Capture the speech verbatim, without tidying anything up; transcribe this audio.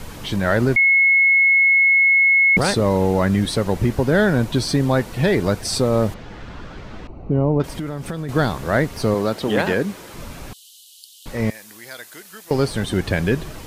there. I lived right. So I knew several people there, and it just seemed like, hey, let's, uh, you know, let's do it on friendly ground, right? So that's what yeah. we did. And we had a good group of listeners who attended.